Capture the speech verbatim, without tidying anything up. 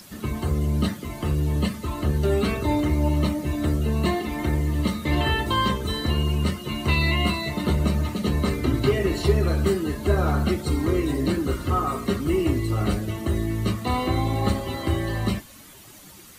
Get a shiver in the dark, it's raining in the park.